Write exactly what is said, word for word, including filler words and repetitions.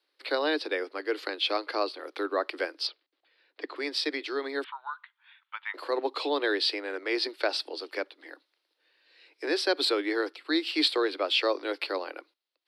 North Carolina today with my good friend Sean Cosner at Third Rock Events. The Queen City drew me here for work, but the incredible culinary scene and amazing festivals have kept him here. In this episode, you hear three key stories about Charlotte, North Carolina.